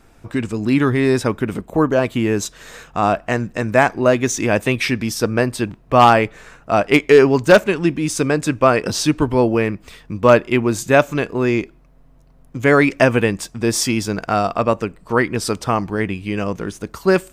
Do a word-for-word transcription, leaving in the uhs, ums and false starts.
good of a leader he is, how good of a quarterback he is, uh, and and that legacy I think should be cemented by. Uh, it, it will definitely be cemented by a Super Bowl win, but it was definitely very evident this season uh, about the greatness of Tom Brady. You know, there's the cliff